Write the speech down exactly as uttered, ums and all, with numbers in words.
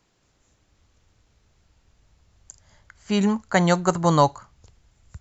фильм конек горбунок